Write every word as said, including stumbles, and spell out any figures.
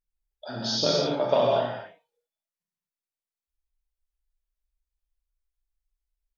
I'm so Havana.